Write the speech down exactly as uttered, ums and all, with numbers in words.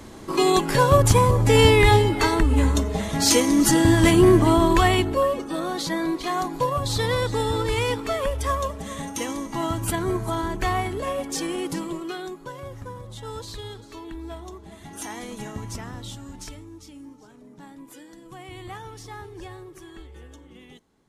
虎口天地人遨游，仙子凌波微步，落山飘忽时不一回头，流过葬花带泪，几度轮回，何处是红楼？才有家书千金万般滋味，料想样子日日。